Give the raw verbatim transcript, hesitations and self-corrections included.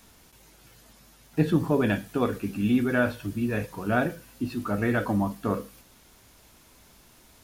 Es un joven actor que equilibra su vida escolar y su carrera como actor.